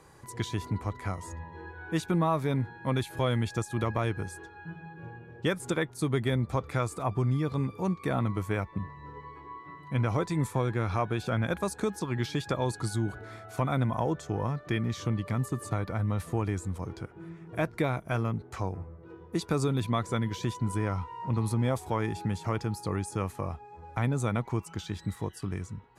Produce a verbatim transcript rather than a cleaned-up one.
Geschichten-Podcast. Ich bin Marvin und ich freue mich, dass du dabei bist. Jetzt direkt zu Beginn Podcast abonnieren und gerne bewerten. In der heutigen Folge habe ich eine etwas kürzere Geschichte ausgesucht von einem Autor, den ich schon die ganze Zeit einmal vorlesen wollte. Edgar Allan Poe. Ich persönlich mag seine Geschichten sehr und umso mehr freue ich mich, heute im Story Surfer eine seiner Kurzgeschichten vorzulesen.